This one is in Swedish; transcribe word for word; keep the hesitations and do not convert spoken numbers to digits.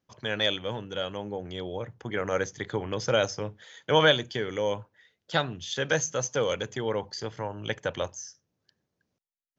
mer än elvahundra någon gång i år på grund av restriktioner och sådär. Så det var väldigt kul och kanske bästa stödet i år också från läktarplats.